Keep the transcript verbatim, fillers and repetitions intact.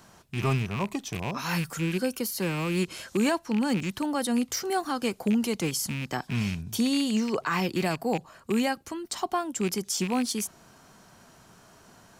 이런 일은 없겠죠. 아, 그럴 리가 있겠어요. 이 의약품은 유통 과정이 투명하게 공개돼 있습니다. 음. 디유알이라고 의약품 처방 조제 지원 시스템.